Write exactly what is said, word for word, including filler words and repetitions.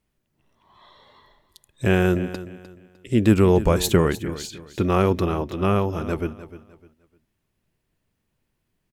And he did it all by story. Just denial, denial, denial. I never